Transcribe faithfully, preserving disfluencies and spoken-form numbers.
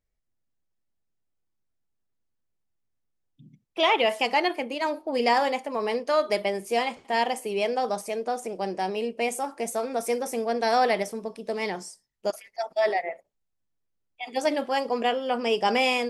Claro, es que acá en Argentina un jubilado en este momento de pensión está recibiendo doscientos cincuenta mil pesos, que son doscientos cincuenta dólares, un poquito menos, doscientos dólares. Entonces no pueden comprar los medicamentos.